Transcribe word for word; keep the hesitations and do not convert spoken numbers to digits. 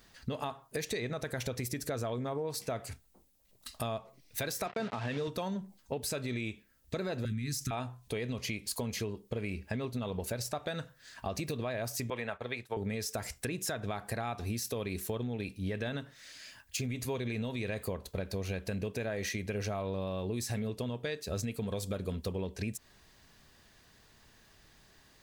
No a ešte jedna taká štatistická zaujímavosť, tak uh, Verstappen a Hamilton obsadili prvé dve miesta, to jedno, či skončil prvý Hamilton alebo Verstappen, ale títo dvaja jazdci boli na prvých dvoch miestach tridsaťdva krát v histórii Formuly jeden, čím vytvorili nový rekord, pretože ten doterajší držal Lewis Hamilton opäť a s Nickom Rosbergom to bolo tridsať.